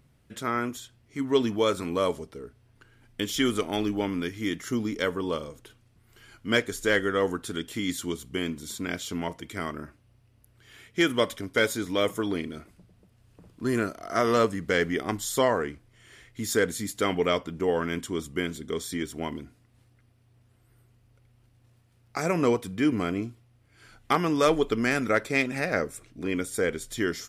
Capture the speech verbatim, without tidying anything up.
At times, he really was in love with her, and she was the only woman that he had truly ever loved. Mecca staggered over to the keys to his Benz and snatched them off the counter. He was about to confess his love for Lena. "Lena, I love you, baby. I'm sorry," he said as he stumbled out the door and into his Benz to go see his woman. "I don't know what to do, Money. I'm in love with the man that I can't have," Lena said as tears